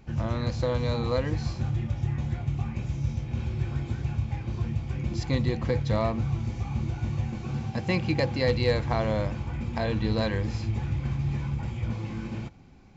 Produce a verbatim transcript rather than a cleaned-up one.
I don't necessarily know the letters. Just gonna do a quick job. I think you got the idea of how to how to do letters.